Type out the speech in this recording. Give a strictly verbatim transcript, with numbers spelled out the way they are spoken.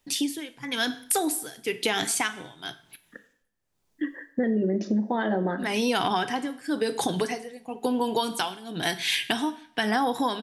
踢碎，把你们揍死，就这样吓唬我们。那你们听话了吗？没有，他就特别恐怖，他就在那块咣咣咣凿那个门。然后本来我和我妹